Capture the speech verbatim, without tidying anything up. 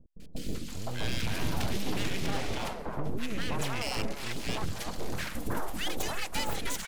How did you get this?